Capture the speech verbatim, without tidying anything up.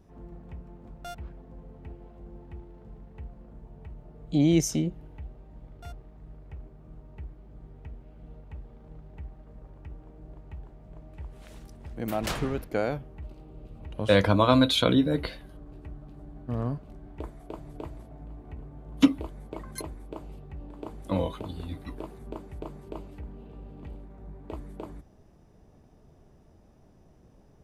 Easy. Wir machen Turret, geil. Der Kamera mit Charlie weg. Ja. Och je.